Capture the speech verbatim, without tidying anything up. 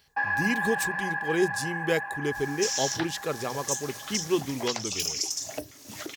দীর্ঘ ছুটির পরে জিম ব্যাগ খুলে ফেললে অপরিষ্কার জামাকাপড়ে তীব্র দুর্গন্ধ বেরোয়।